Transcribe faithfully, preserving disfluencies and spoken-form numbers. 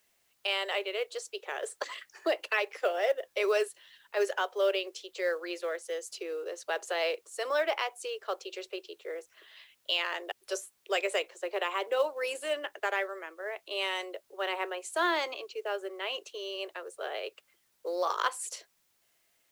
And I did it just because, like, I could. It was, I was uploading teacher resources to this website similar to Etsy called Teachers Pay Teachers. And just like I said, because I could, I had no reason that I remember. And when I had my son in two thousand nineteen, I was like lost.